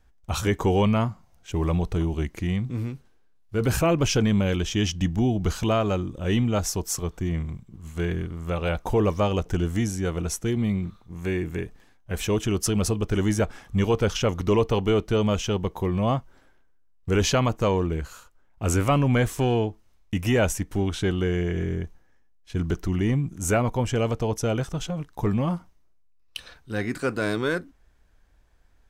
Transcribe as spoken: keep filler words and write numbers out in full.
אחרי קורונה, שאולמות היו ריקים, ובכלל בשנים האלה, שיש דיבור בכלל על האם לעשות סרטים, והרי הכל עבר לטלוויזיה ולסטרימינג, והאפשרות של יוצרים לעשות בטלוויזיה, נראות עכשיו גדולות הרבה יותר מאשר בקולנוע, ולשם אתה הולך. אז הבנו מאיפה הגיע הסיפור של, של בתולים. זה המקום שאליו אתה רוצה ללכת עכשיו? קולנוע? להגיד לך את האמת,